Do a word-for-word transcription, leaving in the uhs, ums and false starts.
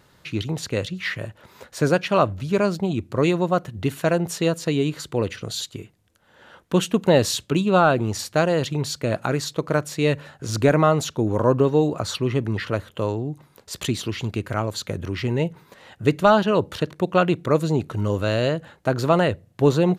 římské říše se začala výrazněji projevovat diferenciace jejich společnosti. Postupné splývání staré římské aristokracie s germánskou rodovou a služební šlechtou, s příslušníky královské družiny, vytvářelo předpoklady pro vznik nové, takzvané pozemkové